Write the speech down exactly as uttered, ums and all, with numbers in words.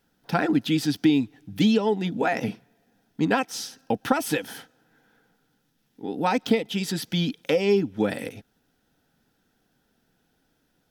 Time with Jesus being the only way. I mean, that's oppressive. Why can't Jesus be a way?